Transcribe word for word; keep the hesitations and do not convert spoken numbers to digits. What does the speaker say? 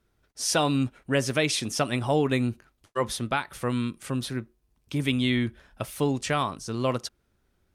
some reservation, something holding Robson back from from sort of giving you a full chance. A lot of t-